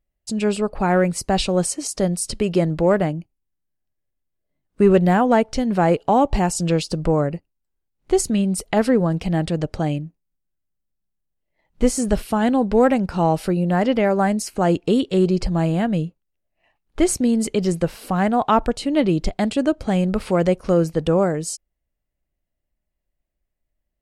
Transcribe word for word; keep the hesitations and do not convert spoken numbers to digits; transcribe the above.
passengers requiring special assistance to begin boarding. We would now like to invite all passengers to board. This means everyone can enter the plane. This is the final boarding call for United Airlines Flight eight eighty to Miami. This means it is the final opportunity to enter the plane before they close the doors.